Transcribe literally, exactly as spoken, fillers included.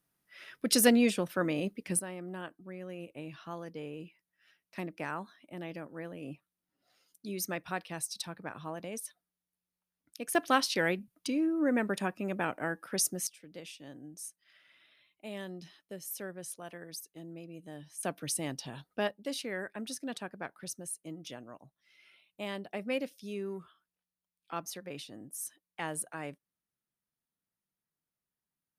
which is unusual for me because I am not really a holiday kind of gal, and I don't really use my podcast to talk about holidays. Except last year, I do remember talking about our Christmas traditions and the service letters and maybe the sub for Santa. But this year, I'm just going to talk about Christmas in general. And I've made a few observations as I've